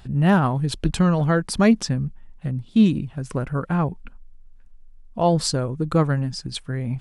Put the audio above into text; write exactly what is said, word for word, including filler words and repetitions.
Now his paternal heart smites him, and he has let her out. Also, the governess is free.